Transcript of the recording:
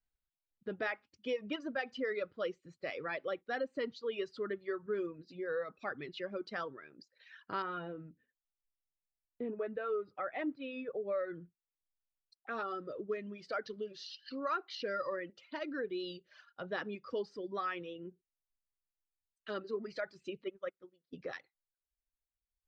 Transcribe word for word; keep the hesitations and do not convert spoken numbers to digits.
the back give, gives the bacteria a place to stay, right? Like that essentially is sort of your rooms, your apartments, your hotel rooms. Um, and when those are empty, or um, when we start to lose structure or integrity of that mucosal lining, um, is when we start to see things like the leaky gut.